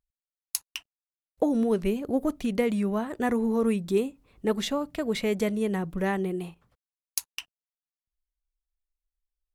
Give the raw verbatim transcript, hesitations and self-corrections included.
Ũmũthĩ gũgũtinda riũa na rũhuho rũingĩ na gũcoke gũcenjanie na mbura nene.